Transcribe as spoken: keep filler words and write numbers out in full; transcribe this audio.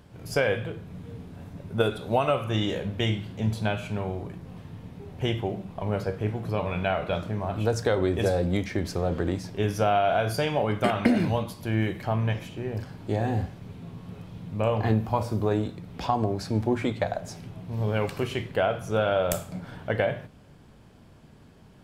said that one of the big international people, I'm going to say people because I don't want to narrow it down too much. Let's go with is, uh, YouTube celebrities. Is uh, has seen what we've done and wants to come next year. Yeah. Boom. And possibly pummel some pussycats. Well, little pussycats. Uh, okay.